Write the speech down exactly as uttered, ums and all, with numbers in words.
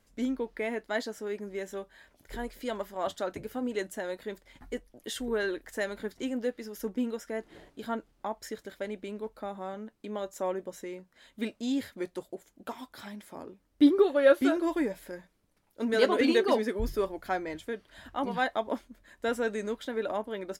Bingo gegeben hat, weißt du, so irgendwie so, keine Firmenveranstaltungen, Familienzusammenkünfte, Schulzusammenkünfte, irgendetwas, was so Bingos geht. Ich habe absichtlich, wenn ich Bingo hatte, immer eine Zahl übersehen. Weil ich will doch auf gar keinen Fall Bingo rufen. Bingo rufen. Und mir ja, dann noch irgendetwas aussuchen, was kein Mensch will. Aber, ja. aber das wollte ich noch schnell anbringen, dass